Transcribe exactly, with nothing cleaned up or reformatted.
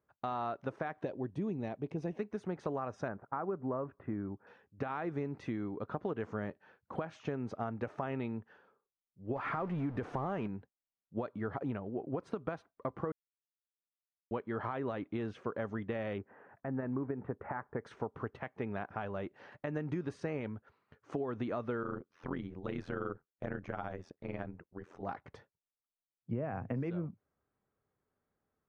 uh, the fact that we're doing that, because I think this makes a lot of sense. I would love to dive into a couple of different questions on defining, well, how do you define what your, you know, what's the best approach, what your highlight is for every day, and then move into tactics for protecting that highlight, and then do the same for the other three: laser, energize, and reflect. Yeah, and maybe so.